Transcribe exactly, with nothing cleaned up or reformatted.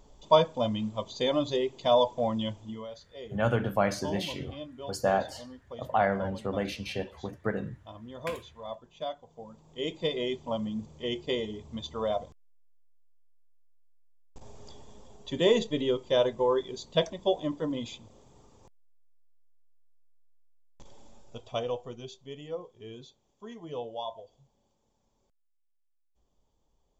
by Fleming of San Jose, California, U S A. Another divisive issue was that of Ireland's relationship with Britain. I'm your host, Robert Shackelford, a k a. Fleming, a k a. Mister Rabbit. Today's video category is Technical Information. The title for this video is Freewheel Wobble.